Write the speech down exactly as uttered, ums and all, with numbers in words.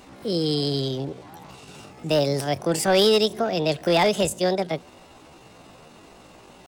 y del recurso hídrico, en el cuidado y gestión del recurso